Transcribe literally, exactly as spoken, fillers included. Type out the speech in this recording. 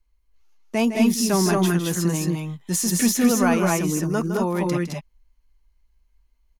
Thank, Thank you so, you so much, much for listening. listening. This is this Priscilla, Priscilla Rice, Rice, and we look, look forward to